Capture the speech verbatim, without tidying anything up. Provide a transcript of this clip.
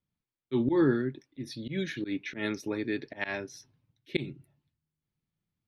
The word is usually translated as "king".